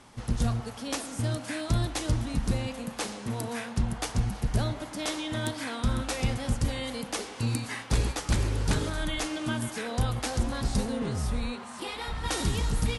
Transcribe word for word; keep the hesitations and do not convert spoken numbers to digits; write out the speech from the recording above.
The kiss is so good, you'll be begging for more. Don't pretend you're not hungry, there's plenty to eat. Come on into my store, cause my sugar is sweet. Get up on your seat.